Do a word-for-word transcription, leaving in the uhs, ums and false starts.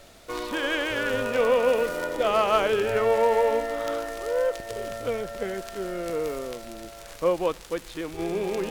Вот почему